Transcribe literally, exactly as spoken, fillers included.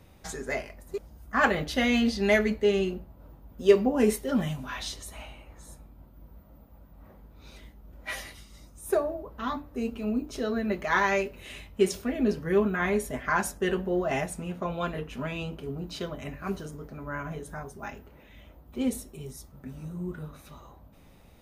his ass. I done changed and everything. Your boy still ain't washed his ass. So I'm thinking we chilling. The guy, his friend is real nice and hospitable, asked me if I want a drink, and we chilling. And I'm just looking around his house like, this is beautiful.